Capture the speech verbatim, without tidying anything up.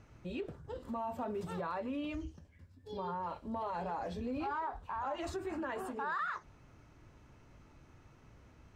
مع فمي ديالي مع مع راجلي. هيا شوفي هنا سيدي